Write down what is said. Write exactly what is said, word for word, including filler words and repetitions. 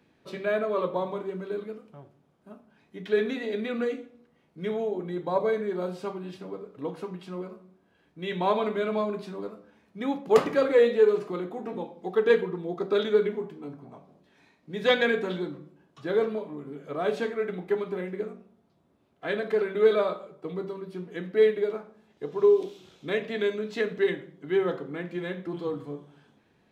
చిన్నాయన వాళ్ళ బామ్మర్ది ఎమ్మెల్యేలు కదా. ఇట్లా ఎన్ని ఎన్ని ఉన్నాయి. నువ్వు నీ బాబాయ్ని రాజ్యసభ చేసినావు కదా, లోక్సభ ఇచ్చినావు కదా, నీ మామను మేనమామని ఇచ్చినావు కదా. నువ్వు పొలిటికల్గా ఏం చేయదలుచుకోవాలి. కుటుంబం ఒకటే కుటుంబం, ఒక తల్లిదండ్రి పుట్టింది అనుకున్నాం. నిజంగానే తల్లిదండ్రులు జగన్మోహన్ రాజశేఖర రెడ్డి ముఖ్యమంత్రి అయింది కదా, అయినాక రెండు వేల తొంభై తొమ్మిది నుంచి ఎంపీ అయింది కదా. ఎప్పుడు నైన్టీ నైన్ నుంచి ఎంపీ అయింది వివేకం, ninety nine two thousand four